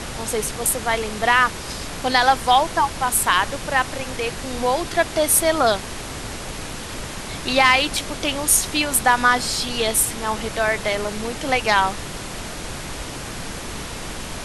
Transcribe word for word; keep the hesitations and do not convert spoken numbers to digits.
Não sei se você vai lembrar, quando ela volta ao passado para aprender com outra tecelã. E aí, tipo, tem os fios da magia, assim, ao redor dela. Muito legal.